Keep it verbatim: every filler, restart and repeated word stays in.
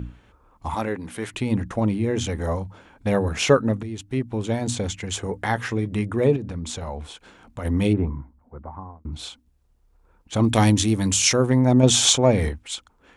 one hundred fifteen or twenty years ago, there were certain of these people's ancestors who actually degraded themselves by mating with the Huns, sometimes even serving them as slaves,